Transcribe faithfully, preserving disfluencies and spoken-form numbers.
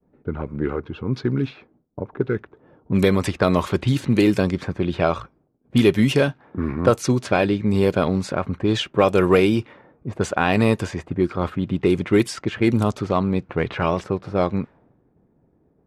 den haben wir heute schon ziemlich abgedeckt. Und wenn man sich dann noch vertiefen will, dann gibt es natürlich auch viele Bücher mhm. dazu. Zwei liegen hier bei uns auf dem Tisch. Brother Ray ist das eine, das ist die Biografie, die David Ritz geschrieben hat, zusammen mit Ray Charles sozusagen.